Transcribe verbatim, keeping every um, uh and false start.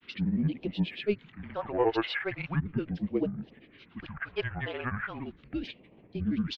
straight